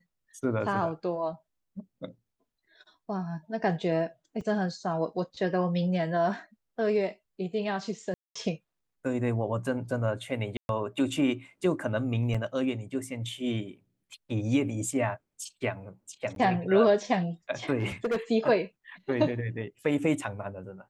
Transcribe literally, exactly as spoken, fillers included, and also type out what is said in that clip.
是的，是差好的。多。哇，那感觉哎真的很爽。我我觉得我明年的二月一定要去申请。对对，我我真真的劝你就就去，就可能明年的二月你就先去体验一下抢抢这个，想如何抢呃，对，抢这个机会。对对对对，非非常难的，真的。